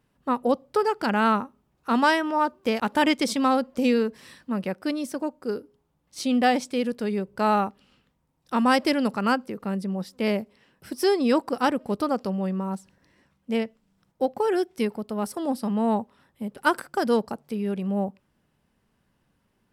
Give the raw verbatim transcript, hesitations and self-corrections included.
まあ、夫だから甘えもあって当たれてしまうっていう、まあ、逆にすごく信頼しているというか甘えてるのかなっていう感じもして普通によくあることだと思います。で、怒るっていうことはそもそも、えーと、悪かどうかっていうよりも